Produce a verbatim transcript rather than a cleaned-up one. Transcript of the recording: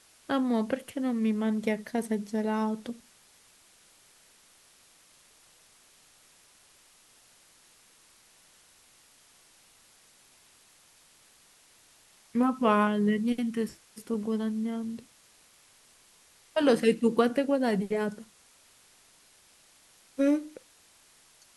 Amore, perché non mi mandi a casa il gelato? Ma quale? Niente sto guadagnando. Quello sei tu, quanto hai guadagnato? Eh?